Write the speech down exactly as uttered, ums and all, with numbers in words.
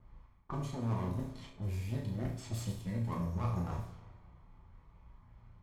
Comme son nom l'indique, Viedma se situe dans le Varna.